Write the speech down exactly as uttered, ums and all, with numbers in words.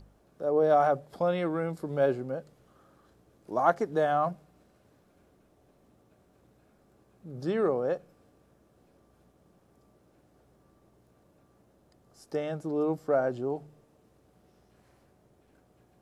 That way I have plenty of room for measurement. Lock it down. Zero it. Stand's a little fragile.